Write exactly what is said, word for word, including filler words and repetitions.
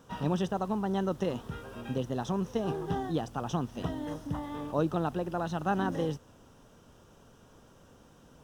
Hemos estado acompañándote desde las once y hasta las once. Hoy con la Plec de la Sardana desde...